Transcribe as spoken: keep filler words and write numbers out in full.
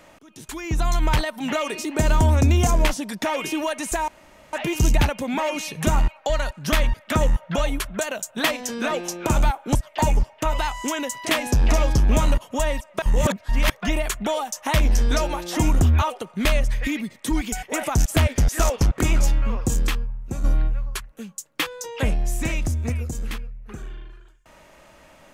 Put the squeeze on my left and bloated. She better on her knee, I want sugar coated. She what this out piece, we got a promotion. Drop, order, Drake, go. Boy, you better lay low. Pop out once over, pop out when the case closed. Wonder ways back. Get that boy, hey, low my shooter off the mess. He be tweaking if I say so, bitch. Nigga, six, nigga.